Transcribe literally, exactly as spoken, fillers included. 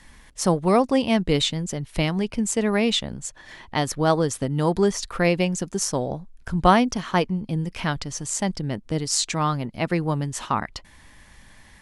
So worldly ambitions and family considerations, as well as the noblest cravings of the soul, combine to heighten in the Countess a sentiment that is strong in every woman's heart.